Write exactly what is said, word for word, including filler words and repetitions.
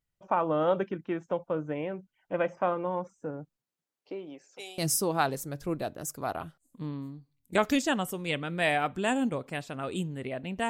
falando, aquilo que eles estão fazendo. Aí vai se falar, nossa, que isso. Det är så härligt som jag trodde att den skulle vara. Mm. Jag kan ju känna så mer med möbler ändå, kan jag känna, och inredning. Där